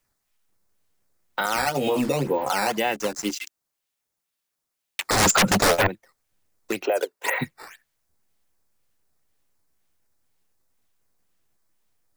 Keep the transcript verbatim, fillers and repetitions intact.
Ah, un mondongo. Ah, ya, ya, sí, sí. Conozco perfectamente. Sí, claro.